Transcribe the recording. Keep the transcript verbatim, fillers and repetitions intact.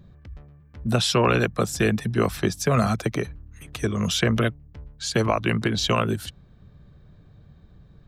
da sole le pazienti più affezionate che mi chiedono sempre se vado in pensione